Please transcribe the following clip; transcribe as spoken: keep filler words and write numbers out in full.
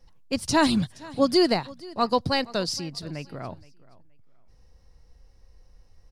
It's time. It's time. We'll do that. We'll do that. I'll go plant I'll those go plant seeds those when they grow. When they grow.